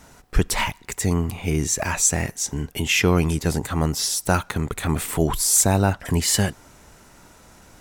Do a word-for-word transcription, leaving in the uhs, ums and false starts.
protecting his assets and ensuring he doesn't come unstuck and become a forced seller. And he certainly